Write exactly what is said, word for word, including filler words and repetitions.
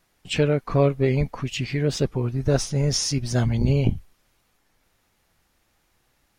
چرا کار به این کوچیکی رو سپردی دست این سیب زمینی؟